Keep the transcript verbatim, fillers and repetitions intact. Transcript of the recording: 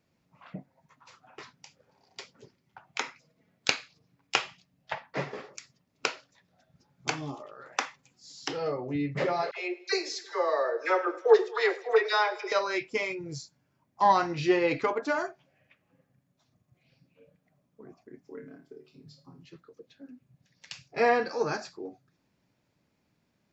So we've got a base card, number forty-three of forty-nine for the L A Kings, Anze Kopitar. forty-three of forty-nine for the Kings, Anze Kopitar. And, oh, that's cool.